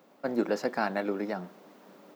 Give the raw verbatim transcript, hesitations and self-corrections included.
วันหยุดราชการนะรู้หรือยัง